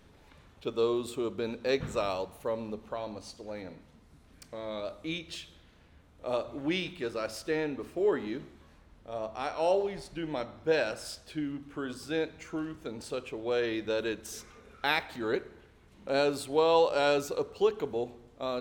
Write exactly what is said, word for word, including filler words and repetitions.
to those who have been exiled from the promised land. Uh, each uh, week as I stand before you, uh, I always do my best to present truth in such a way that it's accurate as well as applicable